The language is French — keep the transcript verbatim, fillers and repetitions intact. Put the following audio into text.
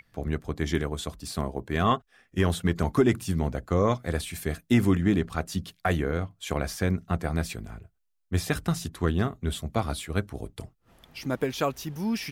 pour mieux protéger les ressortissants européens. Et en se mettant collectivement d'accord, elle a su faire évoluer les pratiques ailleurs, sur la scène internationale. Mais certains citoyens ne sont pas rassurés pour autant. Je m'appelle Charles Thibault, je suis